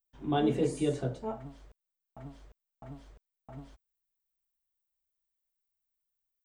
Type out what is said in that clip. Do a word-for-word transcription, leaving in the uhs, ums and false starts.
manifestiert hat. Ja.